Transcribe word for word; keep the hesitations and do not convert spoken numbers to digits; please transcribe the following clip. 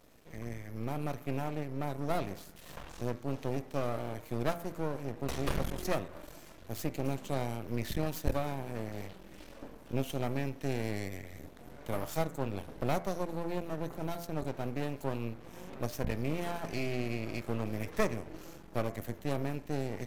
eh, más marginales, más rurales, desde el punto de vista geográfico y desde el punto de vista social. Así que nuestra misión será eh, no solamente trabajar con las platas del gobierno regional, sino que también con la Seremía y, y con los ministerios, para que efectivamente